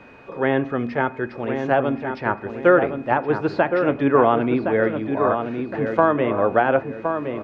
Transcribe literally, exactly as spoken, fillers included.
ran from chapter twenty-seven through chapter thirty. That was the section of Deuteronomy where you are confirming or ratifying